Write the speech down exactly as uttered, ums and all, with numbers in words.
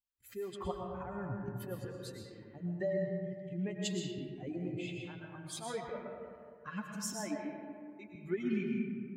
feels quite barren, it feels empty. And then you mentioned the Amish, and I'm sorry, but I have to say, it really